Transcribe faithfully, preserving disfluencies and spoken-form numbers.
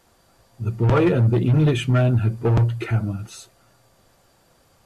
The boy and the Englishman had bought camels.